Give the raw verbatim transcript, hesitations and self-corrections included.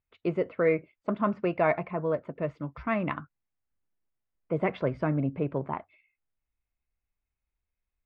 Is it through, sometimes we go, okay, well, it's a personal trainer. There's actually so many people that